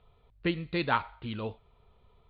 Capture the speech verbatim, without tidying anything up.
Pentedattilo